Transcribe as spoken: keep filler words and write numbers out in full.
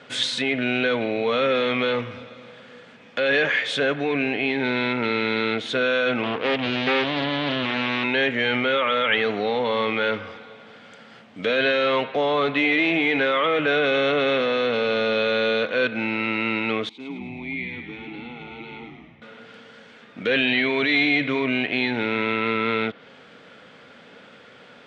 نفس لوامة أيحسب الإنسان أن لن نجمع عظامه بلى قادرين على أن نسوي بنانه بل يريد الإنسان